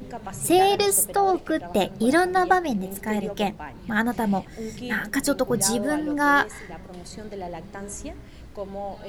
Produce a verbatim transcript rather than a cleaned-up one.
セールストークっていろんな場面で使えるけん、まあ、あなたもなんかちょっとこう自分が